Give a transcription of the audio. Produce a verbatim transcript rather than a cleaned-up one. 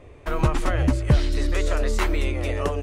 My friends, yeah. This bitch tryna see me again. Oh,